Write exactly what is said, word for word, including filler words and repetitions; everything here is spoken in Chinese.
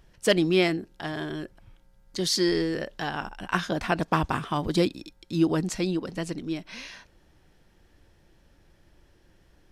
这里面呃就是呃阿和他的爸爸哈，我觉得以文陈以文在这里面